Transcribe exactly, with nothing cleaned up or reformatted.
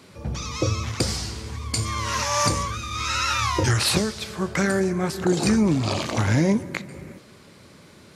Your search for Perry must resume, Frank.